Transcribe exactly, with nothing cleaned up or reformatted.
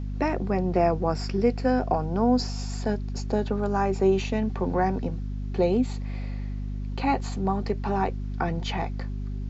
Back when there was little or no sterilization program in place, cats multiplied unchecked.